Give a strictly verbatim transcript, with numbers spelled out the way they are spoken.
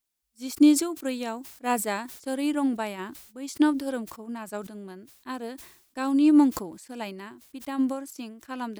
जिस्निजौ ब्रैआव, राजा चरैरंगबाया बैष्णव धोरोमखौ नाजावदोंमोन आरो गावनि मुंखौ सोलायना पीताम्बर सिंह खालामदोंमोन।